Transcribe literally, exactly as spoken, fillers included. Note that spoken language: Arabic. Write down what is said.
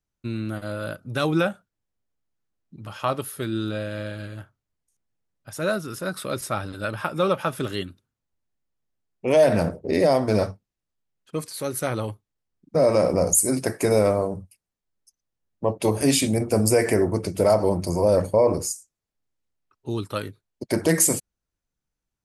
م، آه، دولة بحرف ال آه، أسألك أسألك سؤال سهل ده بح- دولة بحرف الغين. غانا، ايه يا عم ده؟ شفت سؤال سهل أهو. لا لا لا، اسئلتك كده ما بتوحيش ان انت مذاكر وكنت بتلعبها وانت صغير خالص. قول طيب. كنت بتكسب.